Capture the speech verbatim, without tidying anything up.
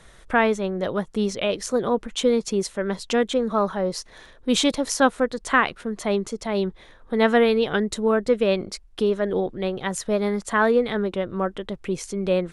surprising that with these excellent opportunities for misjudging Hull House, we should have suffered attack from time to time whenever any untoward event gave an opening, as when an Italian immigrant murdered a priest in Denver.